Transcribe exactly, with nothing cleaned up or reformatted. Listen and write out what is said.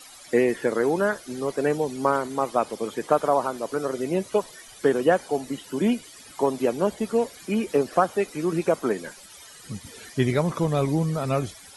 eh, se reúna, no tenemos más, más datos, pero se está trabajando a pleno rendimiento, pero ya con bisturí, con diagnóstico y en fase quirúrgica plena. Y digamos con algún análisis